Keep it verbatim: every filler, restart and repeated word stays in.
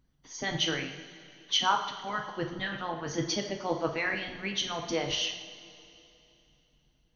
century. Chopped pork with knödel was a typical Bavarian regional dish.